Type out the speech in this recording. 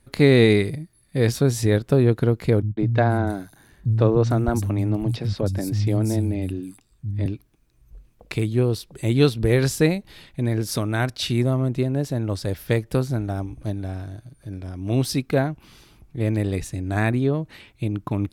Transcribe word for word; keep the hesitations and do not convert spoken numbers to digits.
Que eso es cierto. Yo creo que ahorita todos andan poniendo mucha su atención en el, el que ellos, ellos verse, en el sonar chido, ¿me entiendes? En los efectos, en la, en la, en la música, en el escenario, en con